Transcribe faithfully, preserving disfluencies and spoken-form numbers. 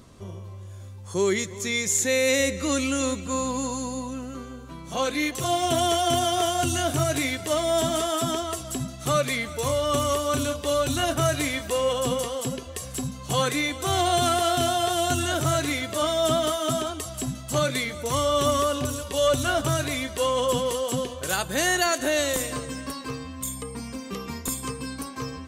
होइची से गुलगुल हरि बोल हरि बोल हरि बोल बोल हरि बोल हरि बोल हरि बोल हरि बोल बोल हरि बोल राधे राधे।